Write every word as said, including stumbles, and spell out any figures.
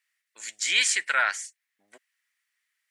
в десять раз